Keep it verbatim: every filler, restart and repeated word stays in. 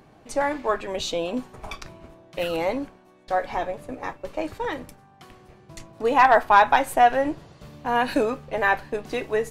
to our embroidery machine and start having some applique fun. We have our five by seven uh, hoop, and I've hooped it with